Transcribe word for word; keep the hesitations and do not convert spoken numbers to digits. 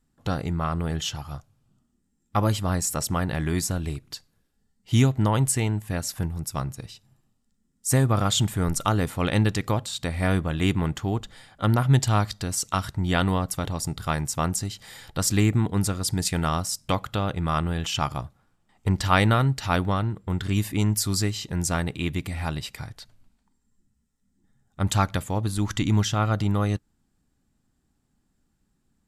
Doktor Emanuel Scharrer. Aber ich weiß, dass mein Erlöser lebt. Hiob neunzehn, Vers fünfundzwanzig. Sehr überraschend für uns alle vollendete Gott, der Herr über Leben und Tod, am Nachmittag des achten Januar zweitausenddreiundzwanzig das Leben unseres Missionars Doktor Emanuel Scharrer in Tainan, Taiwan und rief ihn zu sich in seine ewige Herrlichkeit. Am Tag davor besuchte Imo Scharrer die neue